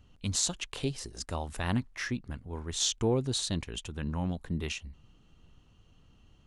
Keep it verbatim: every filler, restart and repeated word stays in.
In such cases, galvanic treatment will restore the centers to their normal condition.